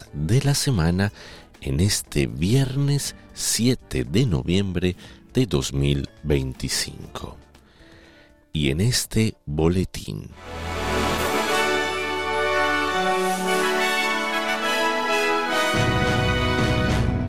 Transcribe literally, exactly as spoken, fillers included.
de la semana en este viernes siete de noviembre de dos mil veinticinco. Y en este boletín.